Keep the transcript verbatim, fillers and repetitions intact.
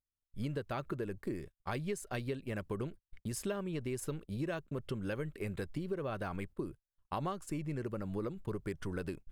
இந்த தாக்குதலுக்கு ஐஎஸ்ஐஎல் எனப்படும் இஸ்லாமிய தேசம் ஈராக் மற்றும் லெவன்ட் என்ற தீவிரவாத அமைப்பு அமாக் செய்தி நிறுவனம் மூலம் பொறுப்பேற்றுள்ளது.